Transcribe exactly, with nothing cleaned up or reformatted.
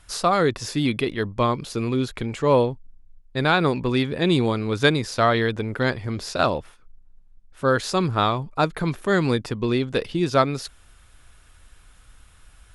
Sorry to see you get your bumps and lose control, and I don't believe anyone was any sorrier than Grant himself, for somehow I've come firmly to believe that he's on the